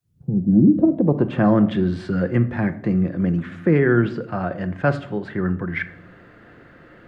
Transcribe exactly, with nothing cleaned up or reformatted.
program, we talked about the challenges uh, impacting many fairs uh, and festivals here in British